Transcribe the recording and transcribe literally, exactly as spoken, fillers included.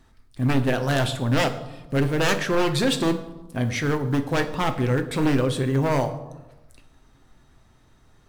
I made that last one up, but if it actually existed, I'm sure it would be quite popular at Toledo City Hall.